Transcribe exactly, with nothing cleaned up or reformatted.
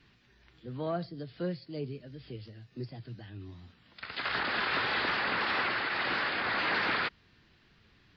The voice of the First Lady of the theatre, Miss Ethel Barrymore.